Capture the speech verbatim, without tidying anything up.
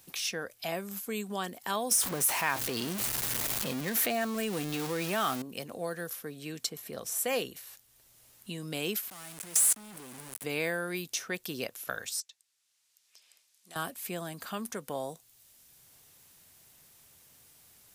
make sure everyone else was happy in your family when you were young in order for you to feel safe, you may find receiving very tricky at first. Not feeling comfortable